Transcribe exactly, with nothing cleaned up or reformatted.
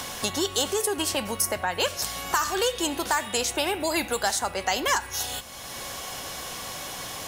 কি এটি যদি সে বুঝতে পারে তাহলেই কিন্তু তার দেশপ্রেমে বহিঃপ্রকাশ হবে, তাই না?